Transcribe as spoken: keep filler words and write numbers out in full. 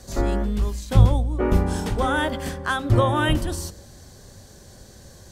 single soul. What I'm going to say.